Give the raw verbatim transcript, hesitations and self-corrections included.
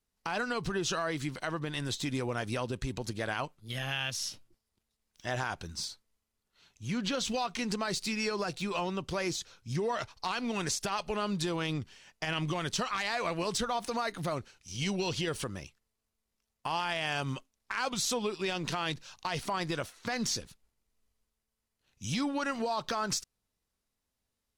I don't know, Producer Ari, if you've ever been in the studio when I've yelled at people to get out. Yes. It happens. You just walk into my studio like you own the place. You're. I'm going to stop what I'm doing, and I'm going to turn. I, I will turn off the microphone. You will hear from me. I am absolutely unkind. I find it offensive. You wouldn't walk on stage